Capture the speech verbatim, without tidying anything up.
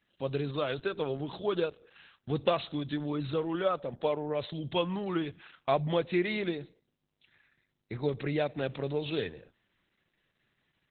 подрезают этого, выходят, вытаскивают его из-за руля, там пару раз лупанули, обматерили. И какое приятное продолжение.